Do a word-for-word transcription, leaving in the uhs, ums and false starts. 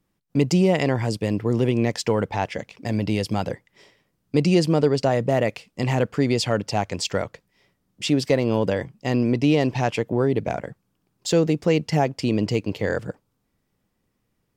Medea and her husband were living next door to Patrick and Medea's mother. Medea's mother was diabetic and had a previous heart attack and stroke. She was getting older, and Medea and Patrick worried about her, so they played tag team in taking care of her.